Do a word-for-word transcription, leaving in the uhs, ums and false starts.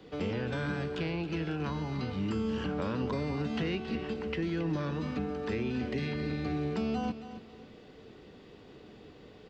And I can't get along with you. I'm gonna take you to your mama, baby.